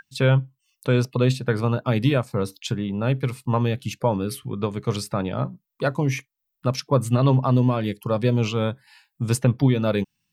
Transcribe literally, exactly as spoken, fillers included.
to jest podejście tak zwane idea first, czyli najpierw mamy jakiś pomysł do wykorzystania, jakąś na przykład znaną anomalię, która wiemy, że występuje na rynku.